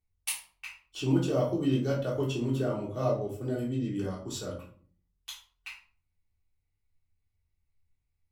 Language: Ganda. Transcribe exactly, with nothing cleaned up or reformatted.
kimu kyakubiri gattako kimu kya mukaaga ofuna bibiri bya kusatu.